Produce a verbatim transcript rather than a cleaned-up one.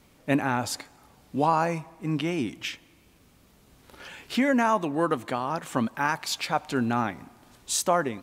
and ask, why engage? Hear now the word of God from Acts chapter nine, starting